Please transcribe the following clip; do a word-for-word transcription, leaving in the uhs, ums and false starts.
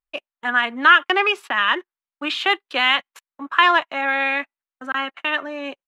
and I'm not going to be sad. We should get compiler error because I apparently